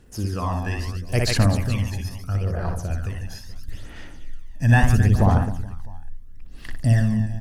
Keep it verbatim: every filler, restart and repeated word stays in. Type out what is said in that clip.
zombies, external things, other outside things. And that's a decline. And